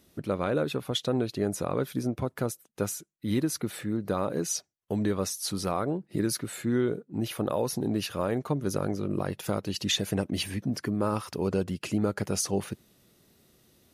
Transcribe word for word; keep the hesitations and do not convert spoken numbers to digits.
Mittlerweile habe ich auch verstanden durch die ganze Arbeit für diesen Podcast, dass jedes Gefühl da ist, um dir was zu sagen. Jedes Gefühl nicht von außen in dich reinkommt. Wir sagen so leichtfertig, die Chefin hat mich wütend gemacht oder die Klimakatastrophe